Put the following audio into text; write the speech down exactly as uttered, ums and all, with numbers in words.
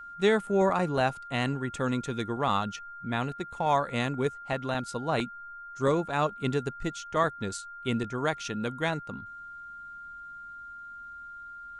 Therefore, I left and, returning to the garage, mounted the car and, with headlamps alight, drove out into the pitch darkness in the direction of Grantham.